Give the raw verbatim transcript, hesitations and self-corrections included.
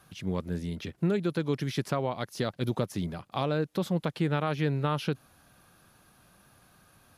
Widzimy ładne zdjęcie. No i do tego oczywiście cała akcja edukacyjna. Ale to są takie na razie nasze